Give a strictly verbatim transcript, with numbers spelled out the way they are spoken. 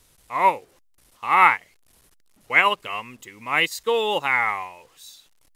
Oh, hi. Welcome to my schoolhouse.